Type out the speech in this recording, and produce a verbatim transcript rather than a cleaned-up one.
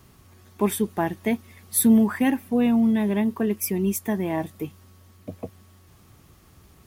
Por su parte, su mujer fue una gran coleccionista de arte.